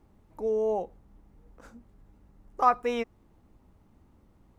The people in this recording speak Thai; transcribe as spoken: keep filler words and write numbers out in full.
กูต่อตี